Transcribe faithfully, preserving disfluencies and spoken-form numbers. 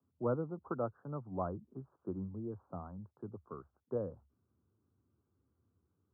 whether the production of light is fittingly assigned to the first day.